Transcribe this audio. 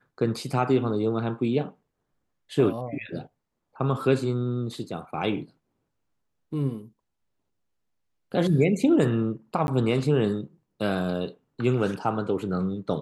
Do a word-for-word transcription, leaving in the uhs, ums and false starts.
跟其他地方的英文还不一样，是有区哦，别的。他们核心是讲法语的，嗯，但是年轻人大部分年轻人，呃，英文他们都是能懂